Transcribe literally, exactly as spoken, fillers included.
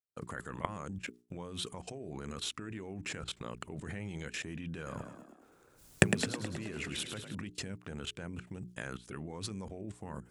The Cracker Lodge was a hole in a sturdy old chestnut overhanging a shady dell. It was held to be as respectably kept an establishment as there was in the whole forest.